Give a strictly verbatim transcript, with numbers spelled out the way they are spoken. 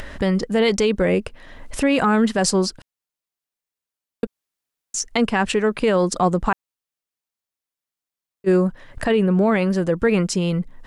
happened that at daybreak, three armed vessels and captured or killed all the pirates who, cutting the moorings of their brigantine,